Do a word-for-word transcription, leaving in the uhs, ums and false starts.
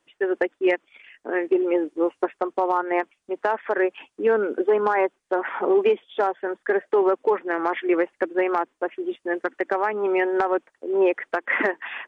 за такія вельмі паштампаваныя метафоры. Ён займаецца увесь час, ён скарыстоўвае кожную мажлівасць, каб займацца фізічнымі практыкаваннямі. Ён нават неяк так